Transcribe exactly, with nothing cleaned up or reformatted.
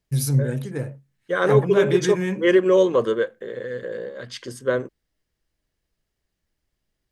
bilirsin Evet. belki de. Yani Yani bunlar okulumda çok birbirinin verimli olmadı be- e, açıkçası ben